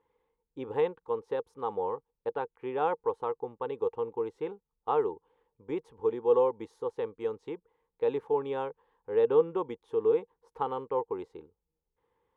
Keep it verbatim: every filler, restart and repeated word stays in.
Event concepts নামৰ এটা ক্ৰীড়াৰ প্ৰচাৰ কোম্পানী গঠন কৰিছিল আৰু বীচ ভলীবলৰ বিশ্ব চেম্পিয়নশ্বিপ কেলিফৰ্ণিয়াৰ ৰেডণ্ডো বীচ্চলৈ স্থানান্তৰ কৰিছিল।